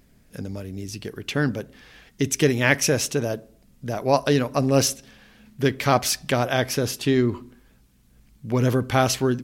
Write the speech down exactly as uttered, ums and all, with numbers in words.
and the money needs to get returned. But it's getting access to that, that wall, you know, unless the cops got access to whatever password